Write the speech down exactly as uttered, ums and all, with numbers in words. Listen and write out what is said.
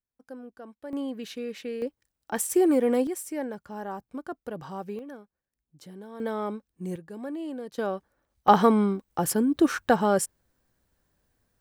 अस्माकं कम्पनीविशेषे अस्य निर्णयस्य नकारात्मकप्रभावेण, जनानां निर्गमनेन च अहम् असन्तुष्टः अस्मि।